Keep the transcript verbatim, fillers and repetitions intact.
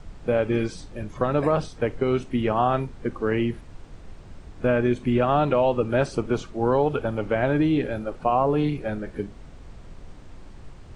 that is in front of us, that goes beyond the grave, that is beyond all the mess of this world and the vanity and the folly and the